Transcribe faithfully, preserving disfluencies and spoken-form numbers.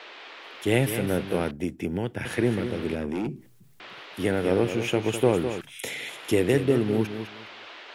και έφερνα το αντίτιμο, τα χρήματα δηλαδή, για να τα δώσω στους Αποστόλους, και δεν τολμούσα